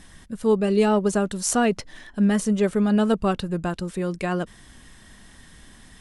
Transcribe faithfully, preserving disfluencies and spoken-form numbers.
Before Belial was out of sight, a messenger from another part of the battlefield galloped.